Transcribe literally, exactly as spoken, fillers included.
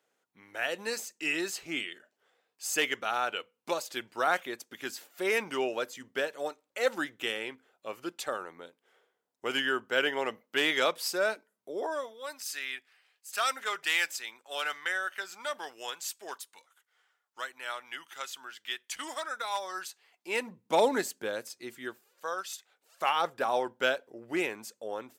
Madness is here. Say goodbye to busted brackets because FanDuel lets you bet on every game of the tournament. Whether you're betting on a big upset or a one seed, it's time to go dancing on America's number one sportsbook. Right now, new customers get two hundred dollars in bonus bets if your first five dollar bet wins on